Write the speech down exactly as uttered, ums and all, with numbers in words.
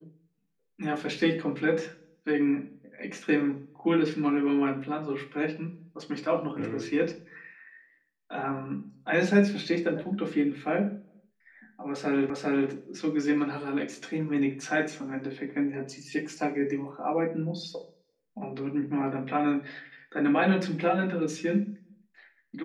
Ja, verstehe ich komplett. Deswegen extrem cool, dass wir mal über meinen Plan so sprechen, was mich da auch noch Mhm. interessiert. Ähm, einerseits verstehe ich deinen Punkt auf jeden Fall, aber es halt, was halt so gesehen, man hat halt extrem wenig Zeit so im Endeffekt, wenn du halt die sechs Tage die Woche arbeiten musst. Und da würde mich mal dein Plan, deine Meinung zum Plan interessieren.